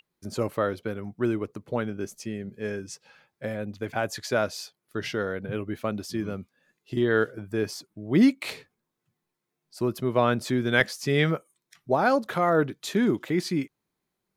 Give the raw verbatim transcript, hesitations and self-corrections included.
and so far has been, and really what the point of this team is. And they've had success for sure. And it'll be fun to see them here this week. So let's move on to the next team. Wild card two. Casey,